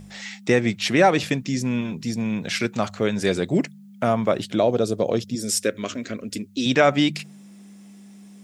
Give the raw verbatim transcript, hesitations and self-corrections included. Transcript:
Der wiegt schwer, aber ich finde diesen, diesen Schritt nach Köln sehr, sehr gut, ähm, weil ich glaube, dass er bei euch diesen Step machen kann und den Eder-Weg